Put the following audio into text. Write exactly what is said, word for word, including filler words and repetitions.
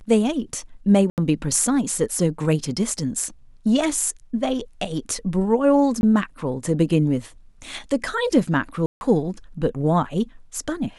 They ate may one be precise at so great a distance. Yes, they ate broiled mackerel to begin with. The kind of mackerel called, but why, Spanish.